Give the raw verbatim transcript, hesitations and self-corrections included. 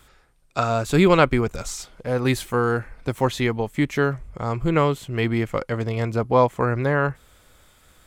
Uh, so he will not be with us, at least for the foreseeable future. Um, who knows? Maybe if everything ends up well for him there,